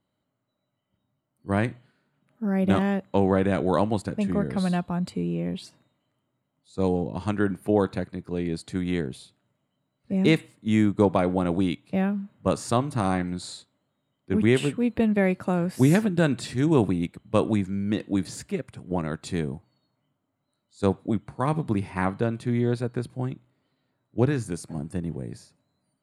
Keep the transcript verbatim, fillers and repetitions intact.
Right? Right no. at. Oh, right at. We're almost at two years. I think we're years. coming up on two years. So one hundred four technically is two years. Yeah. If you go by one a week. Yeah. But sometimes, did Which we ever? We've been very close. We haven't done two a week, but we've we've skipped one or two. So we probably have done two years at this point. What is this month anyways?